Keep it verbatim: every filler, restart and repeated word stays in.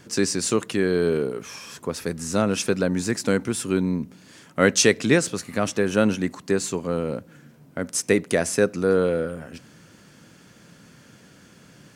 Tu sais, c'est sûr que, quoi, ça fait dix ans, là, je fais de la musique. C'est un peu sur une un checklist, parce que quand j'étais jeune, je l'écoutais sur euh, un petit tape cassette, là.